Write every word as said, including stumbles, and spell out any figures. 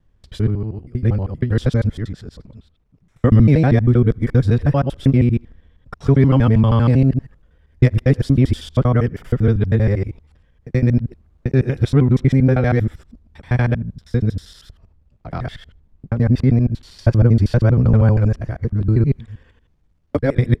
So they want to be successful series. For me, I do it because it helps me clear my mind. It gets me started for the day. And it's a routine that I've had since, gosh, I'm seeing seven, I don't know how long I could do it.